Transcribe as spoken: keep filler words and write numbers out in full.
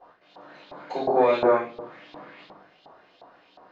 Ку-ку, алло.